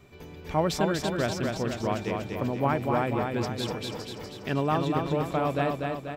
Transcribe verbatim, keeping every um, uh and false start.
PowerCenter Express imports raw data from a wide variety of business sources and allows you to profile that